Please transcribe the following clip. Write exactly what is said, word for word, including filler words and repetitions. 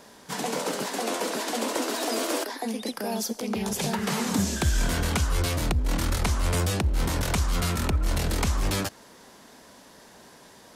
I think the girls with their nails done now.